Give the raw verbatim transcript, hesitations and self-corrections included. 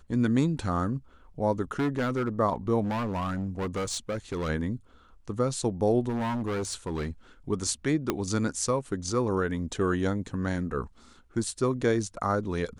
In the meantime, while the crew gathered about Bill Marline were thus speculating, the vessel bowled along gracefully, with a speed that was in itself exhilarating to her young commander, who still gazed idly at